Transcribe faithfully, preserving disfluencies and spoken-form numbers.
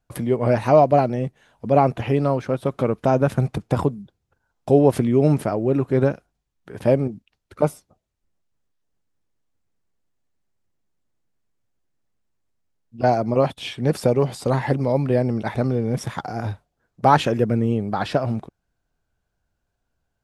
في اليوم. هي الحلاوه عباره عن ايه؟ عباره عن طحينه وشويه سكر وبتاع ده، فانت بتاخد قوه في اليوم في اوله كده، فاهم؟ تكسر. لا ما روحتش، نفسي اروح الصراحه، حلم عمري يعني، من الاحلام اللي نفسي احققها. بعشق اليابانيين، بعشقهم.